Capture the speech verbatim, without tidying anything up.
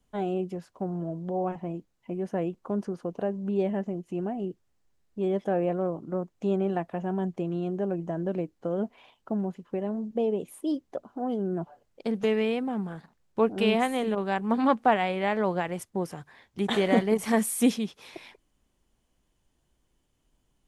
a ellos como bobas, ahí- ellos ahí con sus otras viejas encima y, y ella todavía lo, lo tiene en la casa manteniéndolo y dándole todo como si fuera un bebecito. Uy, no. El bebé de mamá, porque Mm, dejan el sí. hogar mamá para ir al hogar esposa. Literal es así.